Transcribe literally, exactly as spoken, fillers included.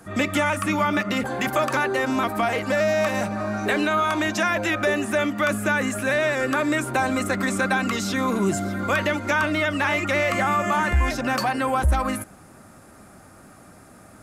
Me can't see what make the, the fuck of them a fight me. Them know how me drive the Benz them precisely. Now me style me say Chriser than the shoes. Where them call name Nike, yo bad push, never know what's how it's.